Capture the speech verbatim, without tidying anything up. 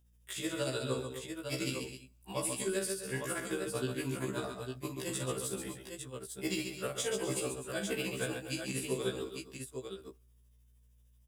క్షీరదాలలో ఇది musculus retractor బల్బింగ్ కూడా ఉత్తేజపరుస్తుంది. ఇది రక్షణ కోసం కంటిని తీసుకోగలదు తీసుకోగలదు